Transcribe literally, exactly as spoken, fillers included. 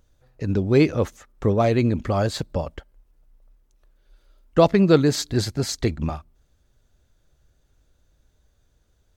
in the way of providing employer support. Topping the list is the stigma.